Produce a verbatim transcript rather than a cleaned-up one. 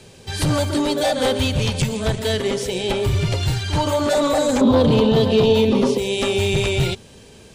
सुनो तुम्हें दादा दीदी जुहार करे से कोरोना महामारी लगे से